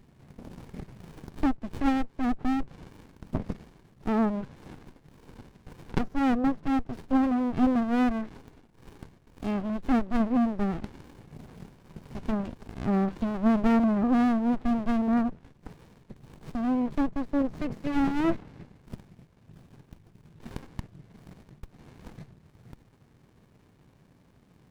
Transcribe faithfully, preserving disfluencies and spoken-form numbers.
Um, I saw a mustard this morning in the water, and I can't get in there. I can't, uh, can't run down in the hole, nothing down there. So I'm going to take this one sixty down there.